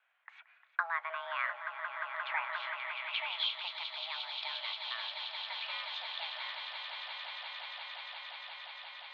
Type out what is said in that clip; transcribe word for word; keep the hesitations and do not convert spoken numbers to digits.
eleven a.m. Trash. Trash picked up the yellow donut phone. The parents have kidnapped.